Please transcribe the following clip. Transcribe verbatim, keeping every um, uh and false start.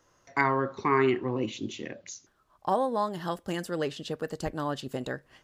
our client relationships. All along a health plan's relationship with a technology vendor,